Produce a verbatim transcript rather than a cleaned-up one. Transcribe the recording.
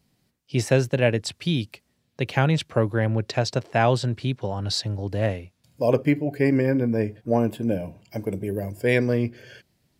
He says that at its peak, the county's program would test a thousand people on a single day. A lot of people came in and they wanted to know, I'm going to be around family.